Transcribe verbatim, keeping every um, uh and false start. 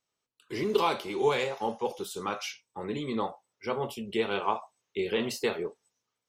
Jindrak et O'Haire remportent ce match en éliminant Juventud Guerrera et Rey Mysterio.